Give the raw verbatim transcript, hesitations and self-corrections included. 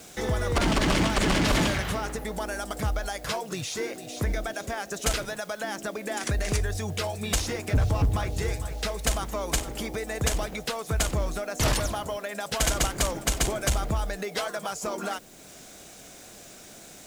If you want it, I'ma cop it like holy shit. Think about the past, the struggle that never lasts. Now we laugh at the haters who don't mean shit. Get up off my dick, toast to my foes. Keeping it in while you froze for the pose. So that's over my role, ain't a part of my code. Born in my palm in the yard of my soul.